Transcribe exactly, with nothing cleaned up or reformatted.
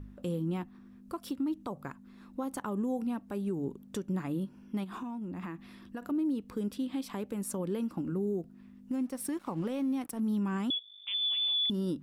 เองเนี่ยก็คิดไม่ตกอะว่าจะเอาลูกเนี่ยไปอยู่จุดไหนในห้องนะคะแล้วก็ไม่มีพื้นที่ให้ใช้เป็นโซนเล่นของลูกเงินจะซื้อของเล่นเนี่ยจะมีไหมนี่